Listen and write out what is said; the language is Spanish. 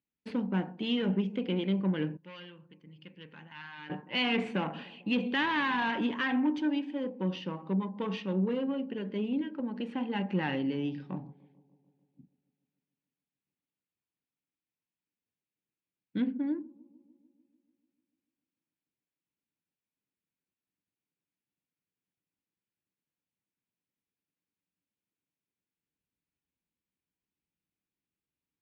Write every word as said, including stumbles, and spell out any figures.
Esos batidos, viste, que vienen como los polvos que tenés que preparar. Eso. Y está, y hay mucho bife de pollo, como pollo, huevo y proteína, como que esa es la clave, le dijo. Ujú.